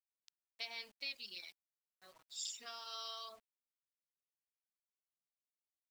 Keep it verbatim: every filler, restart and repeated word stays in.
पहनते भी हैं। अच्छा